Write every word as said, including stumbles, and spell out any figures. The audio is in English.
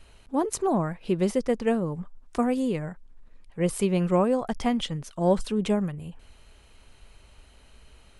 Once more he visited Rome for a year, receiving royal attentions all through Germany.